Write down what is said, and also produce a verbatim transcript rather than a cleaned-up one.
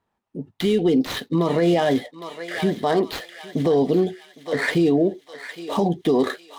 diwynt moreau, rhywfaint, ddwfn, rhyw, powdwr,